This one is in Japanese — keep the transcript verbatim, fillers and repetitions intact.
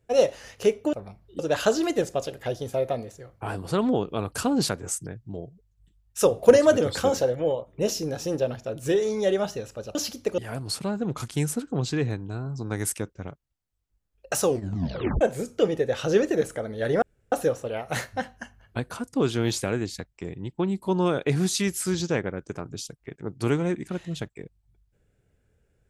で、結婚で初めてのスパチャが解禁されたんですよ。あ、でもそれはもうあの感謝ですね、もう。そう、これまでの感謝でもう熱心な信者の人は全員やりましたよ、スパチャ。仕切ってこと。いや、でもそれはでも課金するかもしれへんな、そんだけ好きやったら。そう、ずっと見てて初めてですからね、やりますよ、そりゃ。あれ、加藤純一ってあれでしたっけ？ニコニコの エフシーツー 時代からやってたんでしたっけ？どれぐらい行かれてましたっけ？